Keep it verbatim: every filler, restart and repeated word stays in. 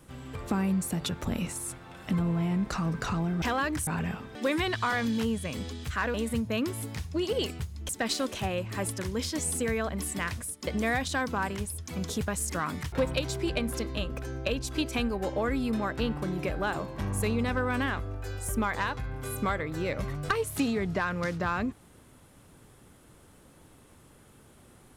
Find such a place in a land called Colorado. Kellogg's. Women are amazing. How do amazing things? We eat. Special K has delicious cereal and snacks that nourish our bodies and keep us strong. With H P Instant Ink, H P Tango will order you more ink when you get low, so you never run out. Smart app, smarter you. I see your downward dog.